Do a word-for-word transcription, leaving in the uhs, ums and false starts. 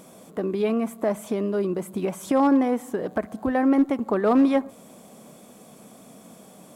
También está haciendo investigaciones, particularmente en Colombia.